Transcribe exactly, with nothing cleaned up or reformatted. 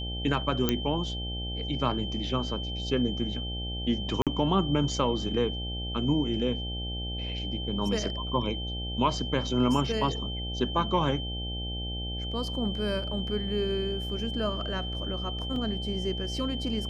il n'a pas de réponse, il va à l'intelligence artificielle, l'intelligence. Il recommande même ça aux élèves, à nous, élèves. Et je dis que non, mais c'est pas correct. Moi, c'est personnellement, je pense que c'est pas correct. Je pense qu'on peut, on peut le, faut juste leur, la, leur apprendre à l'utiliser. Parce que si on l'utilise